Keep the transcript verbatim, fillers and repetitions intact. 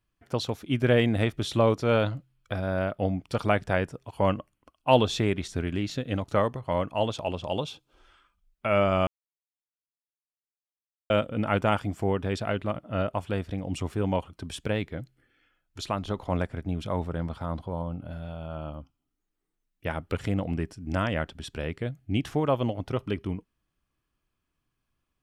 Alsof iedereen heeft besloten uh, om tegelijkertijd gewoon alle series te releasen in oktober. Gewoon alles, alles, alles. Uh, uh, een uitdaging voor deze uitla- uh, aflevering om zoveel mogelijk te bespreken. We slaan dus ook gewoon lekker het nieuws over en we gaan gewoon uh, ja, beginnen om dit najaar te bespreken. Niet voordat we nog een terugblik doen